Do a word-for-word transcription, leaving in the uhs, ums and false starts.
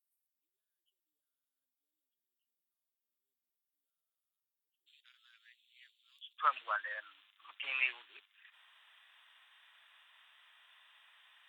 ထွက်မှုကလည်းမကင်းသေးဘူးလေ